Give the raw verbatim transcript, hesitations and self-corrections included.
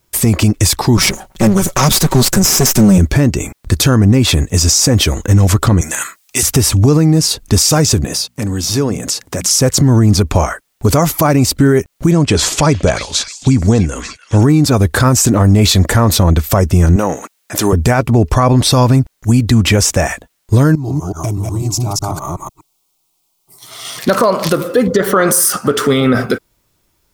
Thinking is crucial, and with obstacles consistently impending, determination is essential in overcoming them. It's this willingness, decisiveness, and resilience that sets Marines apart. With our fighting spirit, we don't just fight battles, we win them. Marines are the constant our nation counts on to fight the unknown. And through adaptable problem solving, we do just that. Learn more at marines dot com. Now, Colin, the big difference between the